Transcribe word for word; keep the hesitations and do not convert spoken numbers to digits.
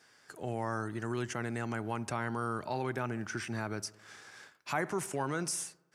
or, you know, really trying to nail my one-timer all the way down to nutrition habits. High performance